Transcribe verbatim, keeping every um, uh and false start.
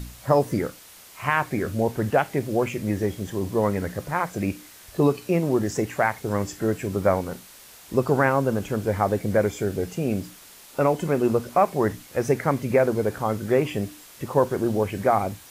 healthier, happier, more productive worship musicians who are growing in the capacity to look inward as they track their own spiritual development, look around them in terms of how they can better serve their teams, and ultimately look upward as they come together with a congregation to corporately worship God